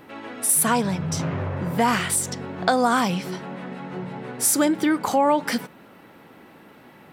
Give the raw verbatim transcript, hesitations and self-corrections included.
Silent, vast, alive. Swim through coral cathedrals.